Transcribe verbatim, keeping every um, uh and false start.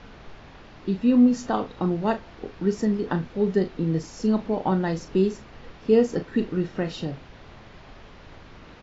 If you missed out on what recently unfolded in the Singapore online space, here's a quick refresher.